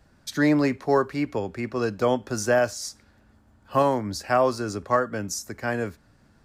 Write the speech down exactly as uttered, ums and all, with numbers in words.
extremely poor people, people that don't possess homes, houses, apartments, the kind of